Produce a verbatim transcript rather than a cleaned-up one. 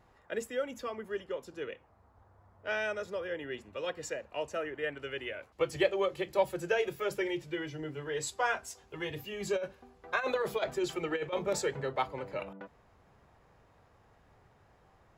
And it's the only time we've really got to do it. And that's not the only reason, but like I said, I'll tell you at the end of the video. But to get the work kicked off for today, the first thing I need to do is remove the rear spats, the rear diffuser, and the reflectors from the rear bumper so it can go back on the car.